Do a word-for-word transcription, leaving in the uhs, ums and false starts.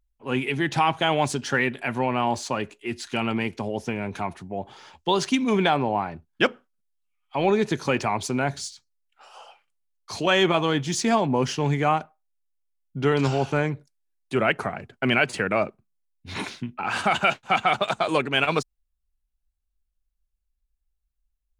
Like, if your top guy wants to trade everyone else, like, it's going to make the whole thing uncomfortable. But let's keep moving down the line. Yep. I want to get to Klay Thompson next. Klay, by the way, did you see how emotional he got during the whole thing? Dude, I cried. I mean, I teared up. Look, man, I'm a